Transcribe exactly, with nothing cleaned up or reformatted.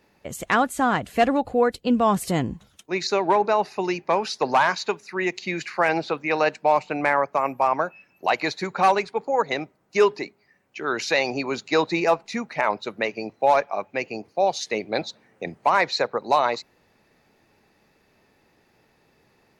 Outside federal court in Boston. Lisa, Robel Filipos, the last of three accused friends of the alleged Boston Marathon bomber, like his two colleagues before him, guilty. Jurors saying he was guilty of two counts of making fa- of making false statements in five separate lies.